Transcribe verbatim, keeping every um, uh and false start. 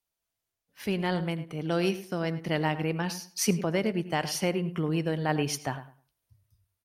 Finalmente lo hizo entre lágrimas, sin poder evitar ser incluido en la lista.